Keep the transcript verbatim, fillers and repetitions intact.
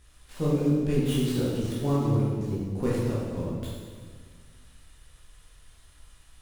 Follow page thirty-one in Questa Pod.